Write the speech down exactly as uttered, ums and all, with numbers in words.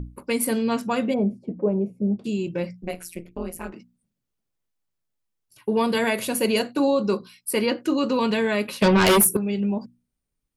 Fico pensando nas boy bands, tipo N Sync e Back- Backstreet Boys, sabe? O One Direction seria tudo, seria tudo One Direction, mas o mínimo